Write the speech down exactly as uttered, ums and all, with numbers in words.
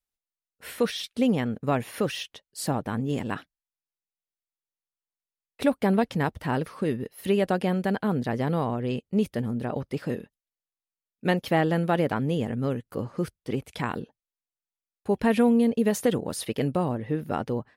Förstlingen var först, sa Daniela. Klockan var knappt halv sju, fredagen den andra januari nittonhundraåttiosju. Men kvällen var redan nermörk och huttrigt kall. På perrongen i Västerås fick en barhuvad och